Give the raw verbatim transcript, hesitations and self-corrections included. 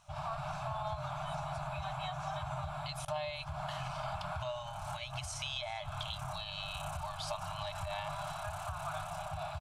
It's like the Legacy at Gateway or something like that.